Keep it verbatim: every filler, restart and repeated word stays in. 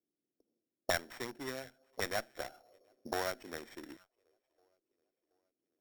Amphibia inepta, Boraginaceae.